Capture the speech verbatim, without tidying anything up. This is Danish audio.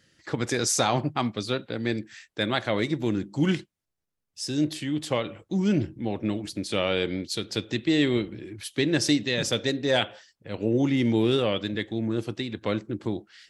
kommer til at savne ham på søndag, men Danmark har jo ikke vundet guld siden tyve tolv uden Morten Olsen, så, øhm, så, så det bliver jo spændende at se. Det er altså den der rolige måde og den der gode måde at fordele boldene på.